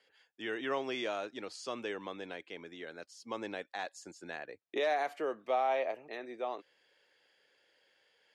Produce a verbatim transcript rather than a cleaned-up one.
Your your only uh, you know Sunday or Monday night game of the year, and that's Monday night at Cincinnati. Yeah, after a bye, I don't Andy Dalton.